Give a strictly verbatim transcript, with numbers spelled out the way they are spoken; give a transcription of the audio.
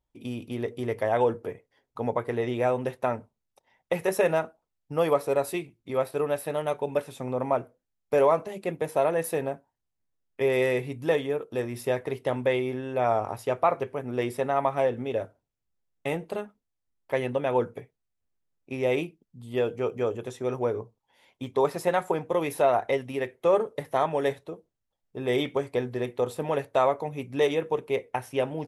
y, y le, y le cae a golpe, como para que le diga dónde están. Esta escena no iba a ser así, iba a ser una escena, una conversación normal. Pero antes de que empezara la escena, eh, Heath Ledger le dice a Christian Bale, a- hacia aparte, pues le dice nada más a él, mira, entra cayéndome a golpe. Y de ahí yo, yo, yo, yo te sigo el juego. Y toda esa escena fue improvisada. El director estaba molesto. Leí pues que el director se molestaba con Heath Ledger porque hacía mucho